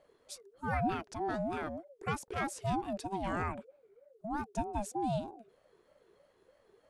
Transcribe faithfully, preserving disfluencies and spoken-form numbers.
Here act among them, trespass him into the yard. What did this mean?